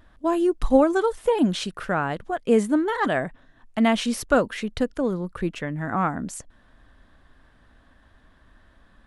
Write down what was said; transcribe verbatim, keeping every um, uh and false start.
"Why, you poor little thing!" she cried. "What is the matter?" And as she spoke, she took the little creature in her arms.